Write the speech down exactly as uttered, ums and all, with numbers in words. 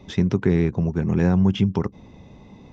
siento que como que no le dan mucha importancia.